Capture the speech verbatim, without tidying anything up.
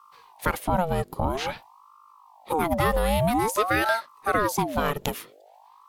фарфоровая кожа, иногда, но именно с розой фардов.